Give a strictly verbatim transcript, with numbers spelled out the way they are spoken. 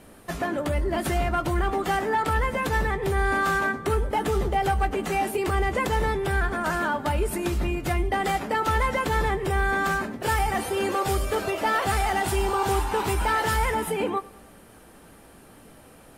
తను వెళ్ళ సేవ గుణము గల్ల మన జగనన్న గుండె గుండెలొకటి చేసి మన జగనన్న వైసీపీ జెండనెత్త మన జగనన్న రాయలసీమ ముద్దు పిట రాయలసీమ ముద్దు పిట రాయలసీమ